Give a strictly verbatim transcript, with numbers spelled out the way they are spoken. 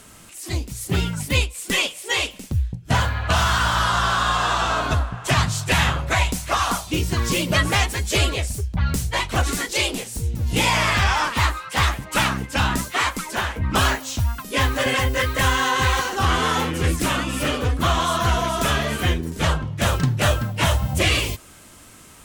Sneak, sneak, sneak, sneak, sneak. The bomb. Touchdown, great call. He's a genius. That man's a genius. That coach is a genius. Yeah. Halftime, time, time, halftime, march. Yeah, da da da da. Bomb is coming. Go, go, go, go, team.